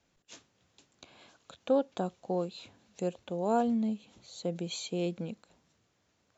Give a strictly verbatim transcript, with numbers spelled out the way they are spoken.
кто такой виртуальный собеседник